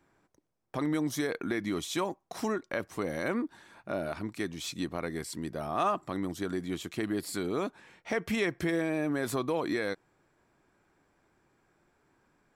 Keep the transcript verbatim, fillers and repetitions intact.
박명수의 라디오쇼 쿨 에프엠 함께 해주시기 바라겠습니다. 박명수의 라디오쇼 케이비에스 해피 에프엠에서도 예.